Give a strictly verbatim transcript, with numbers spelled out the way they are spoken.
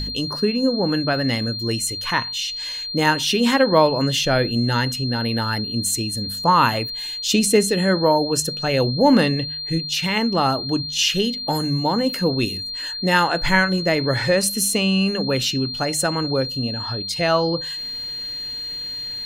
including a woman by the name of Lisa Cash. Now, she had a role on the show in nineteen ninety-nine in season five. She says that her role was to play a woman who Chandler would cheat on Monica with. Now, apparently they rehearsed the scene where she would play someone working in a hotel.